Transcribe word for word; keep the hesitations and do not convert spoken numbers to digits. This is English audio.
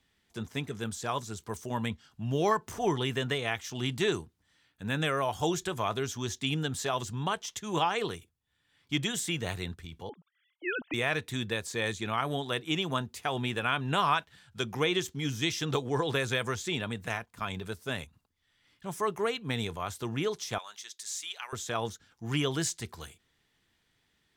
and think of themselves as performing more poorly than they actually do. And then there are a host of others who esteem themselves much too highly. You do see that in people. The attitude that says, you know, I won't let anyone tell me that I'm not the greatest musician the world has ever seen. I mean, that kind of a thing. You know, for a great many of us, the real challenge is to see ourselves realistically.